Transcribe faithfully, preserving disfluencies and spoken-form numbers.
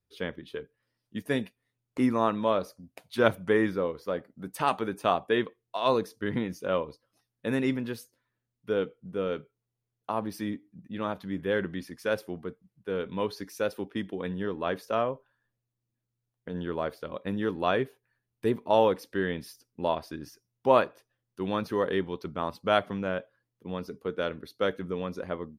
championship. You think Elon Musk, Jeff Bezos, like the top of the top, they've all experienced L's. And then even just the, the obviously you don't have to be there to be successful, but the most successful people in your lifestyle, in your lifestyle, in your life, they've all experienced losses. But the ones who are able to bounce back from that, the ones that put that in perspective, the ones that have a